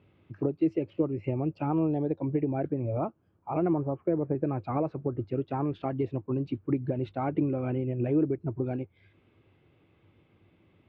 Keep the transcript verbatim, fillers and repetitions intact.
ఇప్పుడు వచ్చేసి explore this Hemant channel name అయితే కంప్లీట్గా మారిపోయింది కదా. అలానే మన సబ్స్క్రైబర్స్ అయితే నాకు చాలా సపోర్ట్ ఇచ్చారు. ఛానల్ స్టార్ట్ చేసినప్పటి నుంచి ఇప్పటికి కానీ, స్టార్టింగ్లో కానీ, నేను లైవ్లు పెట్టినప్పుడు కానీ